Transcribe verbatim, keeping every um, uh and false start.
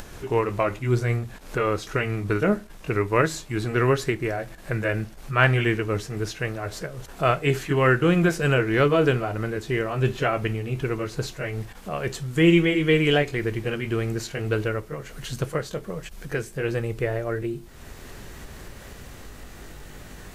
Go about using the string builder to reverse, using the reverse A P I, and then manually reversing the string ourselves. Uh, if you are doing this in a real-world environment, let's say you're on the job and you need to reverse a string, uh, it's very, very, very likely that you're going to be doing the string builder approach, which is the first approach, because there is an A P I already